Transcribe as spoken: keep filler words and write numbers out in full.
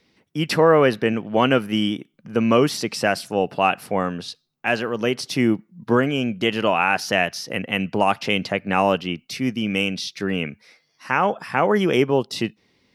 eToro has been one of the the most successful platforms as it relates to bringing digital assets and, and blockchain technology to the mainstream. How how are you able to